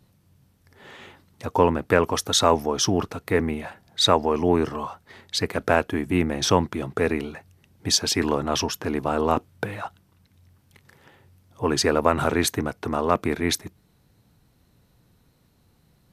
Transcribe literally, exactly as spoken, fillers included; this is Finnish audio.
Ja kolme pelkosta sauvoi suurta kemiä, sauvoi luiroa sekä päätyi viimein Sompion perille, missä silloin asusteli vain lappeja. Oli siellä vanha ristimättömän Lapin ristit